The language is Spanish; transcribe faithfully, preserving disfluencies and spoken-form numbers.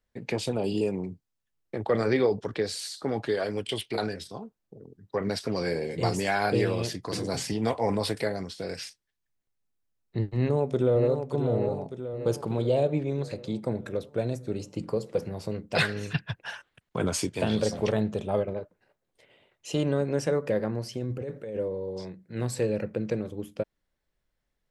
¿Qué hacen ahí en, en Cuerna? Digo, porque es como que hay muchos planes, ¿no? Cuerna es como de balnearios y Este, cosas así, ¿no? O no sé qué hagan ustedes. no, pero la verdad No, pero la verdad, como, pero la pues verdad, como ya como, vivimos aquí, como que los planes turísticos pues no son tan, bueno, sí tienes tan razón. recurrentes, la verdad. Sí, no, no es algo que hagamos siempre, pero no sé, de repente nos gusta.